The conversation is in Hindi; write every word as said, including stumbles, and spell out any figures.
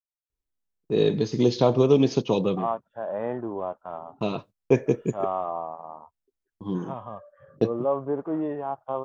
बेसिकली स्टार्ट हुआ था उन्नीस सौ चौदह में। अच्छा, एंड हुआ था। हाँ। अच्छा। हम्म। हाँ हाँ, मतलब मेरे को ये याद था,